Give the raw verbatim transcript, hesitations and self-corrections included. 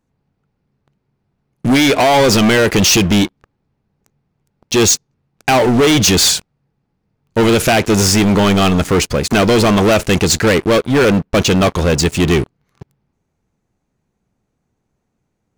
we all as Americans should be just outrageous over the fact that this is even going on in the first place. Now, those on the left think it's great. Well, you're a bunch of knuckleheads if you do.